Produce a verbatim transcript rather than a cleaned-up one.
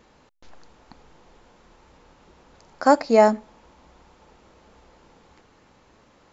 как я